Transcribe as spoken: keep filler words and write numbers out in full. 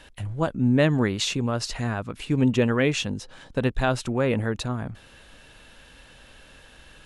And what memories she must have of human generations that had passed away in her time.